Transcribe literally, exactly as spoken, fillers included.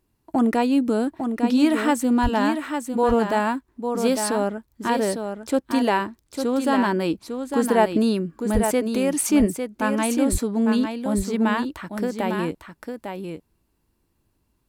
अनगायैबो गिर हाजोमाला, बर'दा, जेसर आरो चटिला ज' जानानै गुजरातनि मोनसे देरसिन बाङाइल' सुबुंनि अनजिमा थाखो दायो।